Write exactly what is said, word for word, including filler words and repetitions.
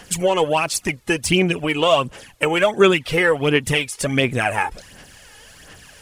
just want to watch the, the team that we love, and we don't really care what it takes to make that happen.